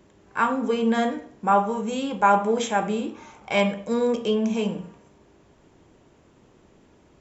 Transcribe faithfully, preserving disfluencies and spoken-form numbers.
Ang Wei Neng Moulavi Babu Sahib and Ng Eng Hen